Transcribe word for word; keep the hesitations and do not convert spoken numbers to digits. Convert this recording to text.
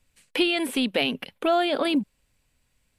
P N C Bank, brilliantly